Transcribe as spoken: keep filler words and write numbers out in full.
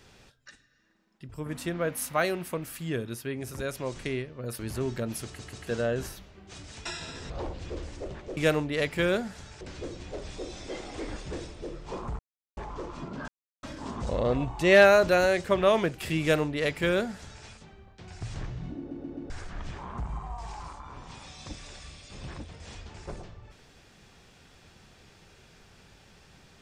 Die profitieren bei zwei und von vier. Deswegen ist das erstmal okay, weil das sowieso ganz so kletter ist. Tigern um die Ecke. Und der, da kommt auch mit Kriegern um die Ecke.